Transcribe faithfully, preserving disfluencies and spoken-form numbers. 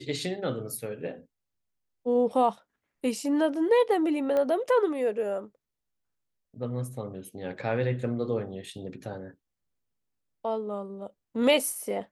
Eşinin adını söyle. Oha. Eşinin adını nereden bileyim, ben adamı tanımıyorum. Adamı nasıl tanımıyorsun ya? Kahve reklamında da oynuyor şimdi bir tane. Allah Allah. Messi.